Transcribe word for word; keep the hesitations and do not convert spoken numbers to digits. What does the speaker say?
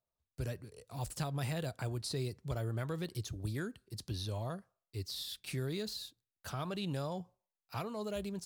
but I, off the top of my head, I, I would say it, what I remember of it, it's weird. It's bizarre. It's curious. Comedy, no. I don't know that I'd even